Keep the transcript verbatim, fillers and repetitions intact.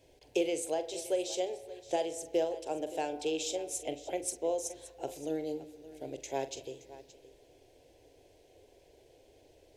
It is legislation that is built on the foundations and principles of learning from a tragedy.